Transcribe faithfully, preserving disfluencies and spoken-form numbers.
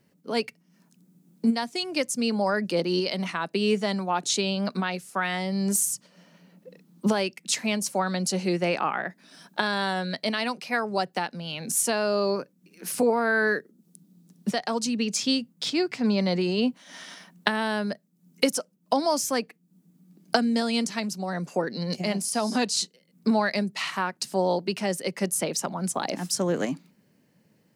Like, nothing gets me more giddy and happy than watching my friends like transform into who they are. Um, and I don't care what that means. So for the L G B T Q community, um, it's almost like a million times more important yes. and so much more impactful because it could save someone's life. Absolutely.